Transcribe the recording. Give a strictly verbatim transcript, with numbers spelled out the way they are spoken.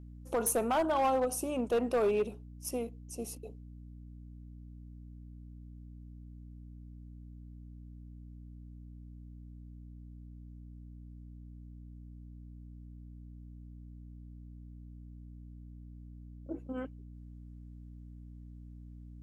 por semana o algo así intento ir. Sí, sí, sí. Ujú.